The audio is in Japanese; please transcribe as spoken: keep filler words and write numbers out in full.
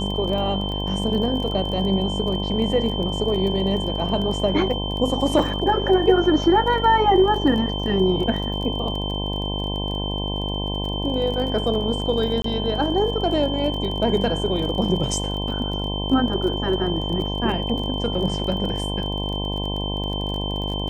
子があそれなんとかってアニメのすごい君ゼリフのすごい有名なやつだから反応してあげてこそこそなんかでもそれ知らない場合ありますよね普通にね、なんかその息子の入れ知恵であなんとかだよねって言ってあげたらすごい喜んでました満足されたんですねきっと、はい、ちょっと面白かったです